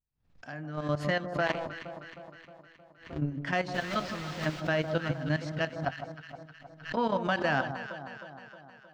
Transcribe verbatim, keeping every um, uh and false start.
あの、先輩、うん、会社のその先輩との話し方をまだ